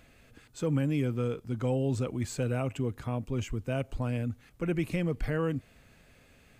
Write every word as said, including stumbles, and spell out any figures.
so many of the, the goals that we set out to accomplish with that plan, but it became apparent